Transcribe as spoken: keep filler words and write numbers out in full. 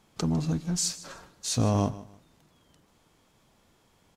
I guess. So